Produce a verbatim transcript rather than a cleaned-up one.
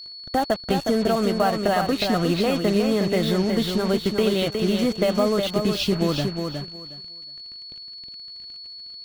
При синдроме Барреттера обычного является элементом желудочного эпителия слизистой оболочки пищевода.